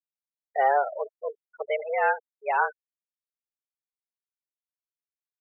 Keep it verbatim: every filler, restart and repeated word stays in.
Äh, und, und von dem her, ja,